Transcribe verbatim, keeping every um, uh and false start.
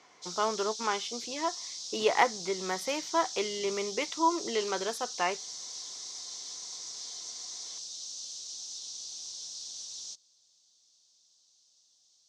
الكومباوند اللي هم عايشين فيها هي قد المسافة اللي من بيتهم للمدرسة بتاعتهم.